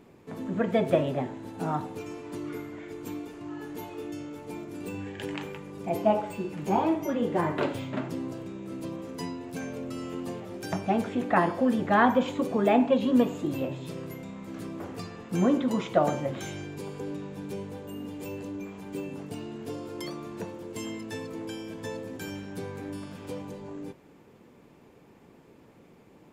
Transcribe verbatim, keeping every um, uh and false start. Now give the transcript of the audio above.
verdadeira, ó. Até que fique bem coligadas. Tem que ficar coligadas, suculentas e macias. Muito gostosas.